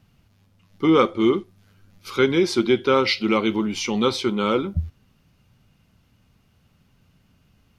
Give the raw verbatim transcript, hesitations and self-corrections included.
Peu à peu, Freinet se détache de la Révolution nationale